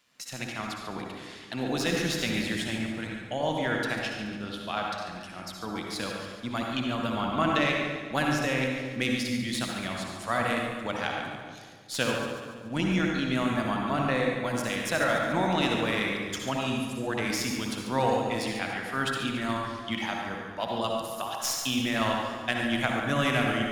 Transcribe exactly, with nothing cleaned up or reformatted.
ten accounts per week. And what was interesting is you're saying you're putting all of your attention into those five to ten accounts per week. So you might email them on Monday, Wednesday, maybe you do something else on Friday, what have you. So when you're emailing them on Monday, Wednesday, et cetera, normally the way twenty-four day sequence would roll is you'd have your first email, you'd have your bubble up thoughts email, and then you'd have a million other emails